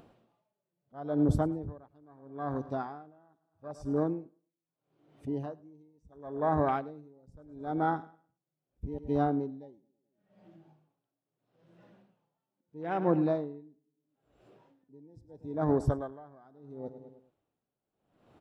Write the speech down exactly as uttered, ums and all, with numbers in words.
قال المصنف رحمه الله تعالى: فصل في هديه صلى الله عليه وسلم في قيام الليل. قيام الليل بالنسبة له صلى الله عليه وسلم